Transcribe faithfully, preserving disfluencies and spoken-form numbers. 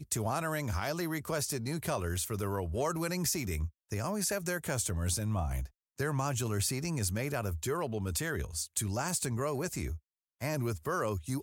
to honoring highly requested new colors for their award-winning seating, they always have their customers in mind. Their modular seating is made out of durable materials to last and grow with you. And with Burrow, you